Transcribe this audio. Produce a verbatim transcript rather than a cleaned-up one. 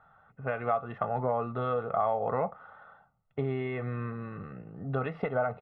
sei arrivato, diciamo, gold a oro, e mh, dovresti arrivare anche